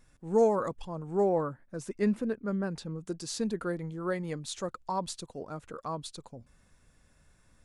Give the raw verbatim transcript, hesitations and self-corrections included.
roar upon roar, as the infinite momentum of the disintegrating uranium struck obstacle after obstacle.